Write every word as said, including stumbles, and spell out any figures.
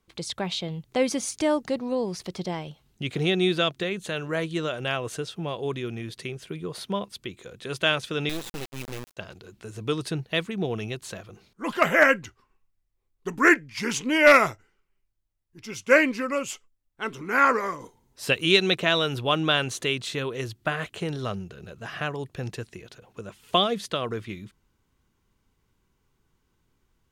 discretion. Those are still good rules for today. You can hear news updates and regular analysis from our audio news team through your smart speaker. Just ask for the news from the Evening Standard. There's a bulletin every morning at seven. Look ahead! The bridge is near! It is dangerous and narrow. Sir Ian McKellen's one-man stage show is back in London at the Harold Pinter Theatre with a five-star review